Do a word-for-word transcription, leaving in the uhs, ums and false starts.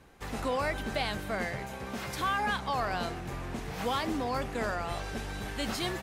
Gord Bamford, Tara Oram, One More Girl. The gym